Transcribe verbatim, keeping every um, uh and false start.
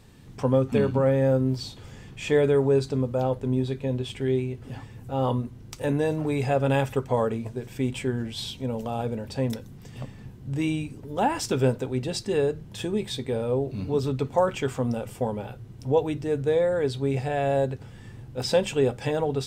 promote their mm-hmm. brands, share their wisdom about the music industry. Yeah. Um, and then we have an after party that features, you know, live entertainment. Yep. The last event that we just did two weeks ago mm-hmm. was a departure from that format. What we did there is we had essentially a panel discussion